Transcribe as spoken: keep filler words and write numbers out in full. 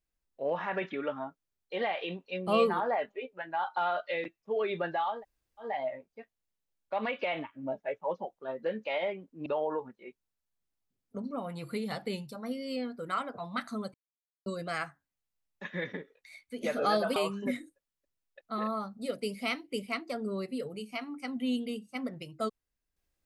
Ủa hai mươi triệu lần hả? Ý là em em nghe nói Ừ. là vê i pê bên đó, ờ, ờ, thú y bên đó là, đó là chắc có mấy ca nặng mà phải phẫu thuật là đến cả nghìn đô luôn hả chị? Đúng rồi, nhiều khi hả tiền cho mấy tụi nó là còn mắc hơn là người mà. Ví, Giờ tụi nó ờ, ví đau. dụ ờ, ví dụ tiền khám tiền khám cho người, ví dụ đi khám khám riêng đi khám bệnh viện tư